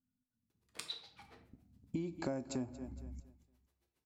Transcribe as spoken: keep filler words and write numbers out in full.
И Катя.